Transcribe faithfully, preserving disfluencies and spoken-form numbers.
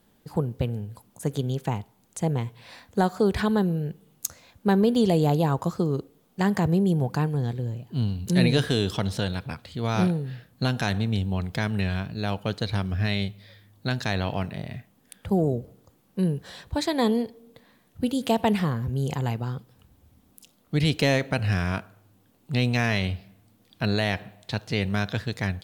คุณเป็นสกินนี่แฟตใช่ไหมแล้วคือถ้ามันมันไม่ดีระยะยาวก็คือร่างกายไม่มีมวลกล้ามเนื้อเลยอืมอันนี้ก็คือคอนเซิร์นหลักๆที่ว่าร่างกายไม่มีมวลกล้ามเนื้อแล้วก็จะทำให้ร่างกายเราอ่อนแอถูกอืมเพราะฉะนั้นวิธีแก้ปัญหามีอะไรบ้างวิธีแก้ปัญหาง่ายๆอันแรกชัดเจนมากก็คือการ